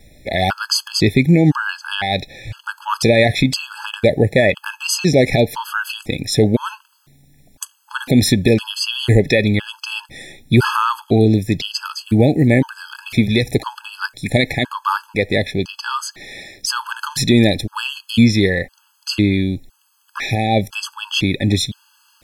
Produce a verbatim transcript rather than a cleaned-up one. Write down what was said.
I add like specific numbers, I add like what did I actually do, how did that work out? And this is like helpful for a few things. So one, when it comes to building your C V or updating your LinkedIn, you have all of the details. You won't remember them, and if you've left the company, like you kind of can't go back and get the actual details. So when it comes to doing that, it's way easier to have this win sheet and just